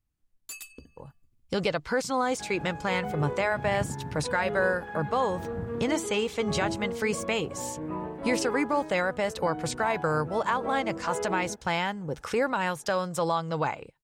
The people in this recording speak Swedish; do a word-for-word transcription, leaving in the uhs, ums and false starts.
You'll get a personalized treatment plan from a therapist, prescriber, or both in a safe and judgment-free space. Your Cerebral therapist or prescriber will outline a customized plan with clear milestones along the way.